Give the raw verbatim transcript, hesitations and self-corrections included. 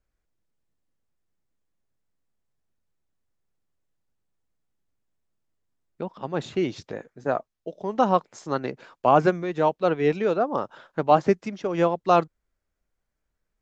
Yok ama şey işte mesela o konuda haklısın, hani bazen böyle cevaplar veriliyordu ama hani bahsettiğim şey o cevaplar